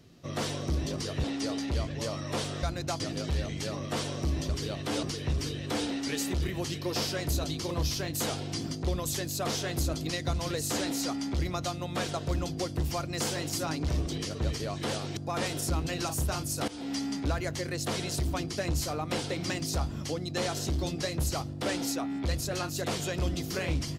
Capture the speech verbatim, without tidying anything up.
Canne da resti privo di coscienza, di conoscenza. Conoscenza scienza, ti negano l'essenza. Prima danno merda, poi non puoi più farne senza. In parenza nella stanza, l'aria che respiri si fa intensa, la mente è immensa, ogni idea si condensa. Pensa, densa è l'ansia chiusa in ogni frame.